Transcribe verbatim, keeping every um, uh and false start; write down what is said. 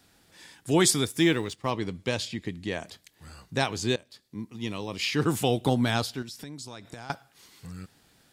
Voice of the theater was probably the best you could get. Wow. That was it. You know, a lot of Shure vocal masters, things like that. Wow.